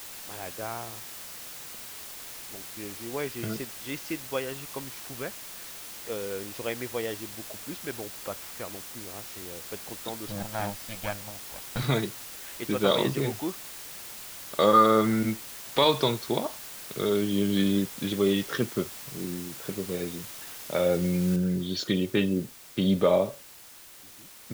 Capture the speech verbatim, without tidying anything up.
Malaga. Donc euh, ouais, j'ai essayé, j'ai essayé de voyager comme je pouvais. Euh, J'aurais aimé voyager beaucoup plus, mais bon, on peut pas tout faire non plus. Hein. C'est euh, faut être content de ce qu'on a également. Quoi. Oui. Et toi, t'as voyagé okay. beaucoup euh, Pas autant que toi. Euh, j'ai voyagé très peu. Très peu voyagé. Euh, ce que j'ai fait, les Pays-Bas.